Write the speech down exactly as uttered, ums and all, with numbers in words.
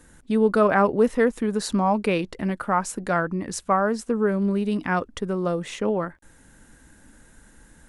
You will go out with her through the small gate and across the garden as far as the room leading out to the low shore.